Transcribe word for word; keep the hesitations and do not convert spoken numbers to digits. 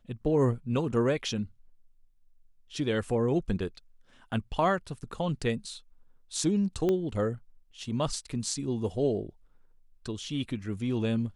It bore no direction. She therefore opened it, and part of the contents soon told her she must conceal the whole, till she could reveal them